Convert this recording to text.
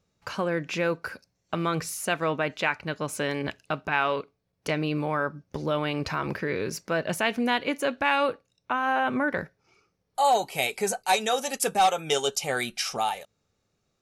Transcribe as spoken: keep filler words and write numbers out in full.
color joke amongst several by Jack Nicholson about Demi Moore blowing Tom Cruise. But aside from that, it's about uh, murder. Okay, because I know that it's about a military trial.